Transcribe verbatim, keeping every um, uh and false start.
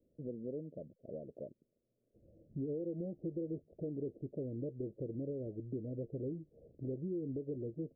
ዝርዝሩን ከአዲስ አበባ ልኳል። የኦሮሞ ፌዴራሊስት ኮንግረስ ሊቀመንበር ዶክተር መረራ ጉዲና በተለይ ለቪኦኤ እንደገለጹት